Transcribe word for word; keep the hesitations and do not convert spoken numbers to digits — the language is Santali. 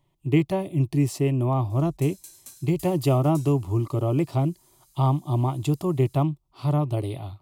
ᱰᱮᱴᱟ ᱮᱱᱴᱨᱤ ᱥᱮ ᱱᱚᱣᱟ ᱦᱚᱨᱟᱛᱮ ᱰᱮᱴᱟ ᱡᱟᱣᱨᱟ ᱫᱚ ᱵᱷᱩᱞ ᱠᱚᱨᱟᱣ ᱞᱮᱠᱷᱟᱱ ᱟᱢ ᱟᱢᱟᱜ ᱡᱚᱛᱚ ᱰᱮᱴᱟᱢ ᱦᱟᱨᱟᱣ ᱫᱟᱲᱮᱭᱟᱜᱼᱟ ᱾